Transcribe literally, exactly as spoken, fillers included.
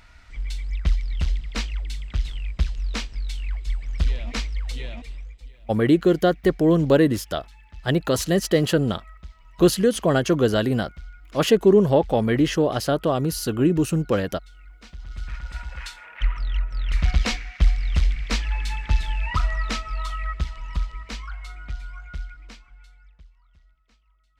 Comedy करतात तें पळोवन बरें दिसता, आनी कसलेंच टॅन्शन ना, कसल्योच कोणाच्यो गजाली नात, अशें करून हो कॉमेडी शो आसा तो आमी सगळीं बसून पळयता.